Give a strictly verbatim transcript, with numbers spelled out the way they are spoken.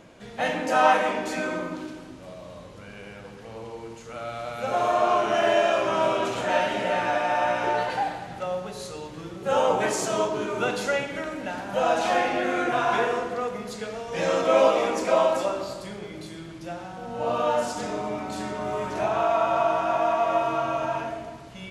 And tied him to the railroad track. The railroad track, yeah. The whistle blew. The whistle blew. The train grew nigh. The train grew nigh. Bill Grogan's goat. Bill Grogan's goat was doomed to die. Was doomed to die.